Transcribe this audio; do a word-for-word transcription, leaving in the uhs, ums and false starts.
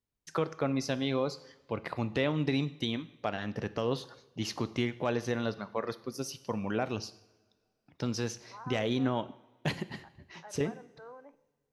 Discord con mis amigos porque junté un Dream Team para entre todos discutir cuáles eran las mejores respuestas y formularlas. Entonces, de ahí ¡Wow! no, ¿sí? Armaron todo un equipo.